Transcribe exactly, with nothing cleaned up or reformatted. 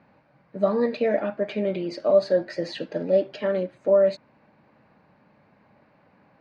Volunteer opportunities also exist with the Lake County Forest